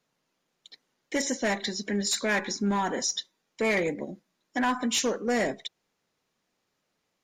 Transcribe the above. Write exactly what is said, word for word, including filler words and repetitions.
This effect has been described as modest, variable, and often short-lived.